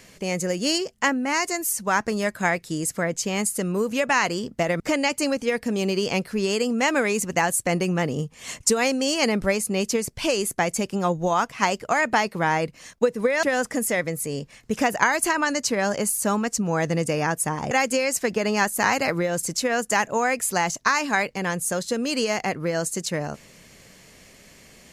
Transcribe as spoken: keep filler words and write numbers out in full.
Angela Yee, imagine swapping your car keys for a chance to move your body, better connecting with your community, and creating memories without spending money. Join me and embrace nature's pace by taking a walk, hike, or a bike ride with Real Trails Conservancy, because our time on the trail is so much more than a day outside. Get ideas for getting outside at reals to trails dot org slash iHeart and on social media at Reals to Trails.